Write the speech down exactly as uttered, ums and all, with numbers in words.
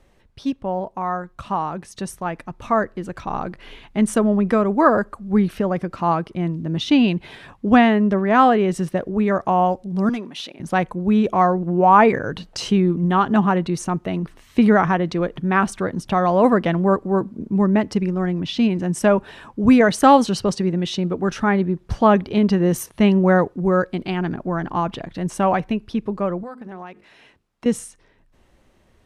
People are cogs, just like a part is a cog. And so when we go to work, we feel like a cog in the machine, when the reality is, is that we are all learning machines. Like, we are wired to not know how to do something, figure out how to do it, master it, and start all over again. We're, we're, we're meant to be learning machines. And so we ourselves are supposed to be the machine, but we're trying to be plugged into this thing where we're inanimate, we're an object. And so I think people go to work and they're like, this